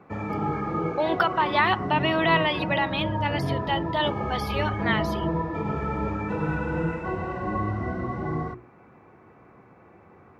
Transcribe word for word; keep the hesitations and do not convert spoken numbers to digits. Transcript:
Un cop allà, va viure l'alliberament de la ciutat de l'ocupació nazi.